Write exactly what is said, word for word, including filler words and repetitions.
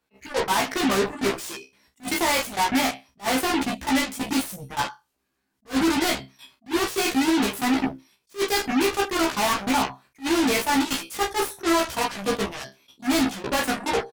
대표 마이클 멀그루 역시 주지사의 제안에 날선 비판을 제기했습니다. 멀그루는 뉴욕시의 교육 예산은 실제 공립학교로 가야 하며 교육 예산이 차터 스쿨로 더 가게 되면 이는 결과적으로